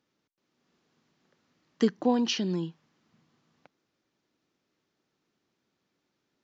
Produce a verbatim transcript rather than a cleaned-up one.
ты конченный